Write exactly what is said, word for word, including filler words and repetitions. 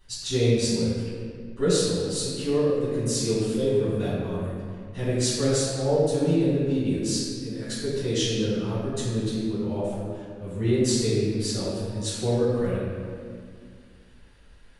James Swift. Bristol, secure of the concealed favor of that monarch, had expressed all duty and obedience in expectation that an opportunity would offer of reinstating himself in his former credit.